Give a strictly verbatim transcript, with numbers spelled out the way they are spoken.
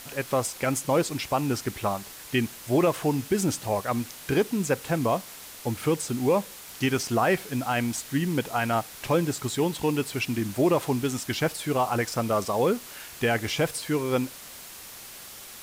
etwas ganz Neues und Spannendes geplant. Den Vodafone Business Talk. Am dritten September um vierzehn Uhr geht es live in einem Stream mit einer tollen Diskussionsrunde zwischen dem Vodafone Business Geschäftsführer Alexander Saul, der Geschäftsführerin